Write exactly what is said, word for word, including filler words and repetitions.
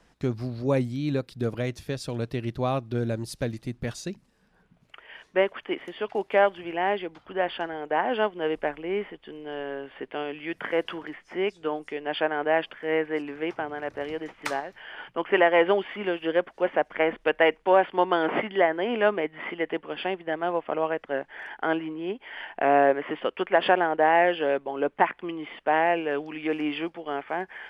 que vous voyez là, qui devraient être faits sur le territoire de la municipalité de Percé? Bien, écoutez, c'est sûr qu'au cœur du village, il y a beaucoup d'achalandage. Hein, vous en avez parlé, c'est une, euh, c'est un lieu très touristique, donc un achalandage très élevé pendant la période estivale. Donc, c'est la raison aussi, là, je dirais, pourquoi ça presse peut-être pas à ce moment-ci de l'année, là, mais d'ici l'été prochain, évidemment, il va falloir être euh, enligné. Euh, c'est ça, tout l'achalandage, euh, bon, le parc municipal euh, où il y a les jeux pour enfants,